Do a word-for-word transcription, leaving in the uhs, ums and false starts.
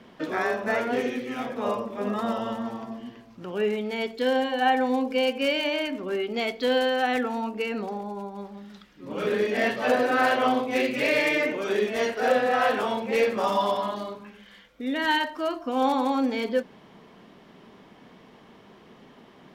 Travailler bien proprement. Brunette, allons guégué, Brunette, allons gaiement. Brunette, allons guégué, Brunette, allons gaiement. La coconne est de